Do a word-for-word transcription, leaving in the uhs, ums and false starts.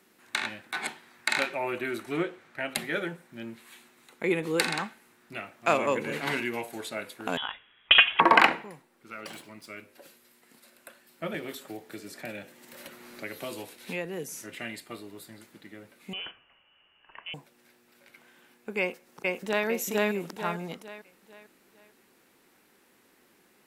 Yeah. But all I do is glue it, pound it together, and then... Are you going to glue it now? No. I'm oh, oh, gonna, I'm going to do all four sides first. Because cool. that was just one side. I think it looks cool because it's kind of like a puzzle. Yeah, it is. Or a Chinese puzzle, those things that put together. Yeah. Okay, okay. Did I already see you pounding it?